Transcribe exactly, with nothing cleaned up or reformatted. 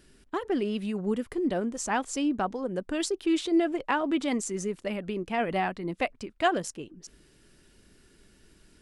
I believe you would have condoned the South Sea Bubble and the persecution of the Albigenses if they had been carried out in effective colour schemes.